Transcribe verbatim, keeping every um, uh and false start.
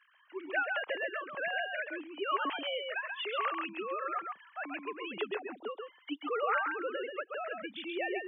Di colore angolo delle quattro